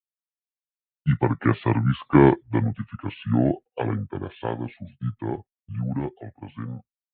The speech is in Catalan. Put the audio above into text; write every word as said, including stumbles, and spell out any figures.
i perquè servisca de notificació a la interessada susdita lliure el present